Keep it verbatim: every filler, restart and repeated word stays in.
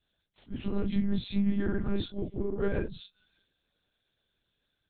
Which one do you senior year in high school for the Reds?